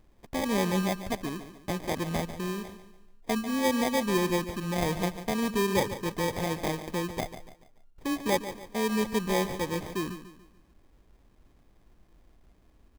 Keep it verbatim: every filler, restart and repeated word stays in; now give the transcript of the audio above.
Fanny may have puppies and sedimentary, and you will never be able to know how funny they look with their eyes as playset. Please let old Mister Burr for the sea.